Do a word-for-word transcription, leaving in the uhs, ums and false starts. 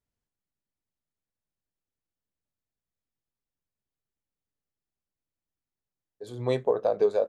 Eso es muy importante, o sea,